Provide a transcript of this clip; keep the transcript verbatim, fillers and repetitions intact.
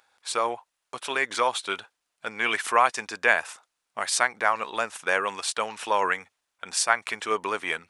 So, utterly exhausted and nearly frightened to death, I sank down at length there on the stone flooring and sank into oblivion